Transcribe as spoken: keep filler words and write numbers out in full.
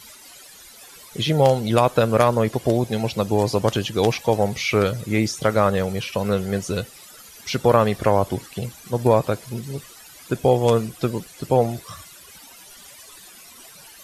Zimą i latem, rano i po południu można było zobaczyć gołoszkową przy jej straganie umieszczonym między przyporami prałatówki. No była tak typowo, typ, typową